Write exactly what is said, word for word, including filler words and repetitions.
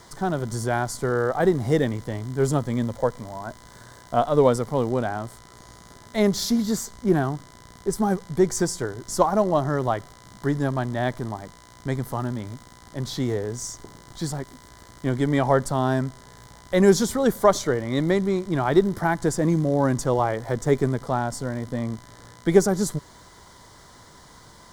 It's kind of a disaster. I didn't hit anything. There's nothing in the parking lot. Uh, otherwise, I probably would have. And she just, you know, it's my big sister. So I don't want her like breathing down my neck and like making fun of me. And she is. She's like, you know, giving me a hard time. And it was just really frustrating. It made me, you know, I didn't practice anymore until I had taken the class or anything, because I just